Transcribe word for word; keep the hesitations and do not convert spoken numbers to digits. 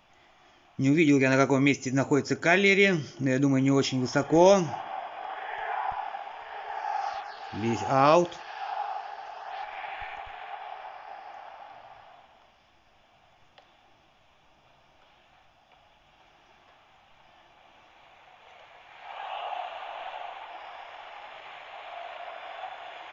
Не увидел я, на каком месте находится Каллери, но я думаю, не очень высоко. Здесь аут.